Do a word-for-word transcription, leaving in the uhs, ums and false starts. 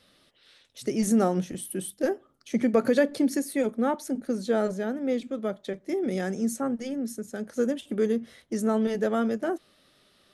İşte izin almış üst üste. Çünkü bakacak kimsesi yok. Ne yapsın kızcağız yani? Mecbur bakacak değil mi? Yani insan değil misin sen? Kıza demiş ki böyle izin almaya devam eder.